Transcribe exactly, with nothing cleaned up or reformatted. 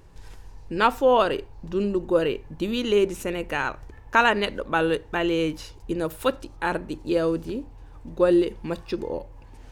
nafoore dundugore diwi leydi Sénégal kala neɗɗo ɓaleeji ina foti ardi ƴeewdi golle maccuɓe o